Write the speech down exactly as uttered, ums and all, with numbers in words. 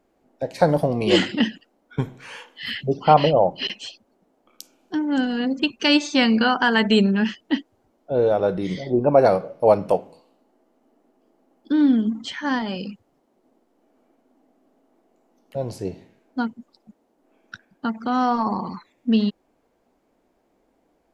แอคชั่นก็คงมีนึกภาพไม่ออกเออที่ใกล้เคียงก็อลาดินนะเอออลาดินอลาดินก็มาจากตะวันตกอืมใช่นั่นสิแล้วแล้วก็มี